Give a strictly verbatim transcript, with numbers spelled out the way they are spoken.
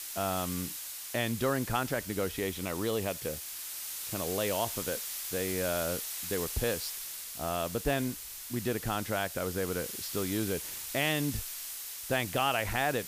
Um, and during contract negotiation, I really had to kind of lay off of it. They uh, they were pissed. Uh, but then we did a contract. I was able to still use it. And thank God I had it,